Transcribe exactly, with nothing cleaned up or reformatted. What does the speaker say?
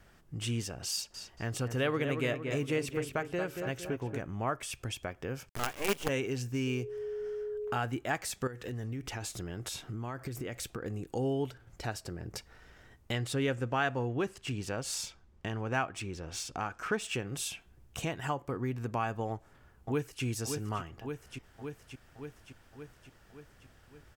Jesus. And so today we're going to get A J's perspective. Next week we'll get Mark's perspective. Uh, A J is the uh, the expert in the New Testament. Mark is the expert in the Old Testament. And so you have the Bible with Jesus and without Jesus. Uh, Christians can't help but read the Bible with Jesus with in mind. With, with, with, with, with, with, with, with.